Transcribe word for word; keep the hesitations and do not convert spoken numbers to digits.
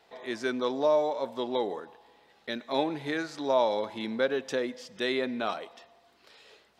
is in the law of the Lord, and on his law he meditates day and night.